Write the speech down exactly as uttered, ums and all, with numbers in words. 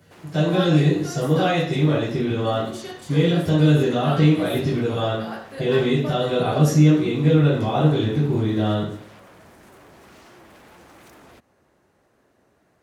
தங்களது சமுதாயத்தையும் அழித்து விடுவான், மேலும் தங்களது நாட்டையும் அழித்து விடுவான். எனவே தாங்கள் அவசியம் எங்களுடன் வாருங்கள் என்று கூறினான்.